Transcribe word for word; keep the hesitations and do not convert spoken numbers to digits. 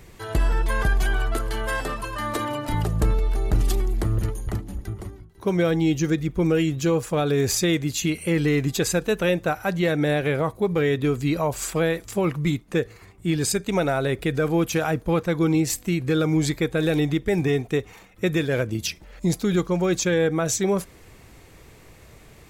Come ogni giovedì pomeriggio fra le sedici e le diciassette e trenta A D M R Rock Web Radio vi offre Folk Beat, il settimanale che dà voce ai protagonisti della musica italiana indipendente e delle radici. In studio con voi c'è Massimo